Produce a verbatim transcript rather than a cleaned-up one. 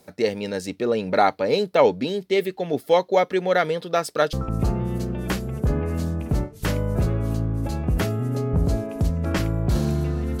A Terminas e pela Embrapa em Taubim teve como foco o aprimoramento das práticas.